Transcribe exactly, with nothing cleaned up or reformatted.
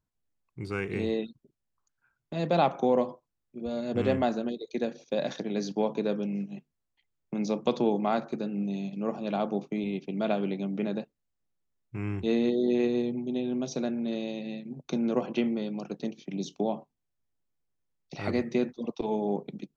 زي ايه؟ إيه، يعني بلعب كورة. ب- امم. بجمع زمايلي كده في آخر الأسبوع كده، بن بنظبطه ميعاد كده، إن نروح نلعبه في في الملعب اللي جنبنا ده. امم. إيه، من ال- مثلا إيه، ممكن نروح جيم مرتين في الأسبوع. حلو. الحاجات ديت برضه